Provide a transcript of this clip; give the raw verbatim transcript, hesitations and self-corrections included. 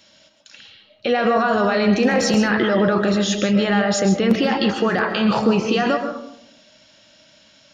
El abogado Valentín Alsina logró que se suspendiera la sentencia y fuera enjuiciado